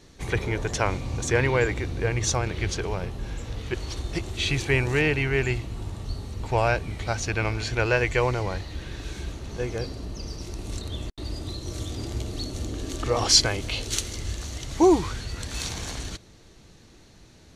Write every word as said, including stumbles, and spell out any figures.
Flicking of the tongue. That's the only way, that, the only sign that gives it away. But she's been really, really quiet and placid, and I'm just going to let her go on her way. There you go. Grass snake. Woo!